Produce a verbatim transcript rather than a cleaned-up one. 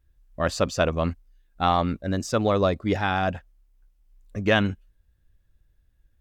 or a subset of them. Um, and then similar, like we had, again,